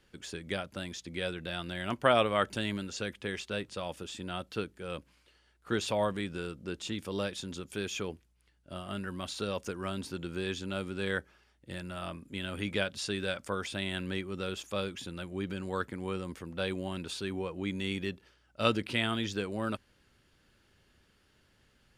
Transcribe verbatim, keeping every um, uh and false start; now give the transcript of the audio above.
that got things together down there. And I'm proud of our team in the Secretary of State's office. You know, I took uh, Chris Harvey, the, the chief elections official uh, under myself that runs the division over there. And, um, you know, he got to see that firsthand, meet with those folks, and they, we've been working with them from day one to see what we needed. Other counties that weren't